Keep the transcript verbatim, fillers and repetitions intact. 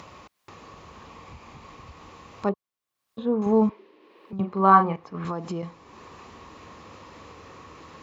Почему живу, не планет в воде?